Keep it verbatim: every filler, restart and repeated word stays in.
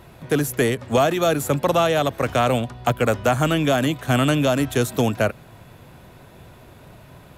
తెలిస్తే వారి వారి సంప్రదాయాల ప్రకారం అక్కడ దహనం గాని ఖననం గాని చేస్తూ ఉంటారు.